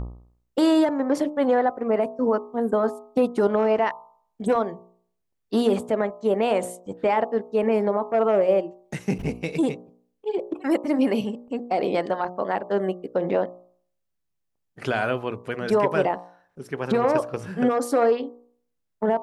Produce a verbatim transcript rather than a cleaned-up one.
Y a mí me sorprendió la primera vez que jugué con el dos que yo no era John. Y este man, ¿quién es? Este Arthur, ¿quién es? No me acuerdo de él. Y me terminé encariñando más con Arthur ni que con John. Claro, por, bueno, es que, Yo, pa- mira, es que pasan muchas yo cosas. no soy una